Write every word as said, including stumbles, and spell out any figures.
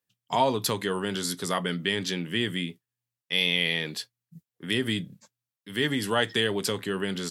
all of Tokyo Revengers because I've been binging Vivy, and Vivy, Vivy's right there with Tokyo Revengers